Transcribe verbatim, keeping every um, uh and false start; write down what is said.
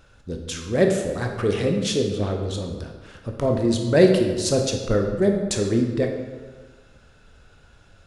The dreadful apprehensions I was under upon his making such a peremptory de-